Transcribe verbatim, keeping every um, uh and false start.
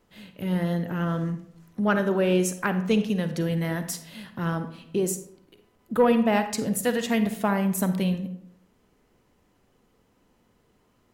And um, one of the ways I'm thinking of doing that um, is going back to, instead of trying to find something